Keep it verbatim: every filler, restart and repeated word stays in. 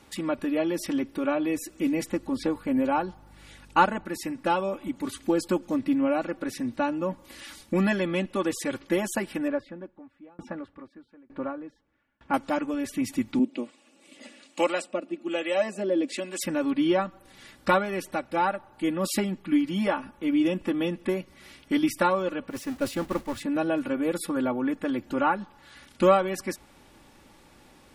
y materiales electorales en este Consejo General ha representado y, por supuesto, continuará representando un elemento de certeza y generación de confianza en los procesos electorales a cargo de este instituto. Por las particularidades de la elección de senaduría, cabe destacar que no se incluiría, evidentemente, el listado de representación proporcional al reverso de la boleta electoral, toda vez que